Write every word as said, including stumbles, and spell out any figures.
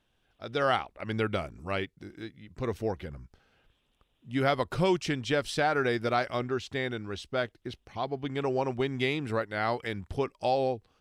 uh, they're out. I mean, they're done, right? You put a fork in them. You have a coach in Jeff Saturday that I understand and respect is probably going to want to win games right now and put all